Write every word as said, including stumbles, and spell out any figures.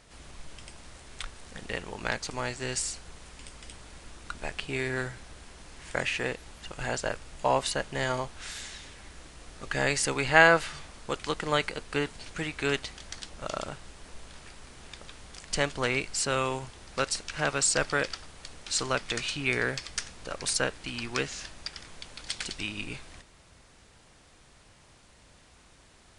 And then we'll maximize this. Come back here, refresh it, so it has that offset now. Okay, so we have what's looking like a good, pretty good uh, template. So let's have a separate selector here that will set the width to be